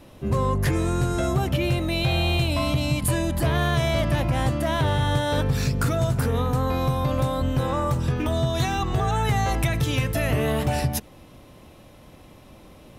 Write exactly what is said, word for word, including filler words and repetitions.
僕は君に伝えたかった心のモヤモヤが消えて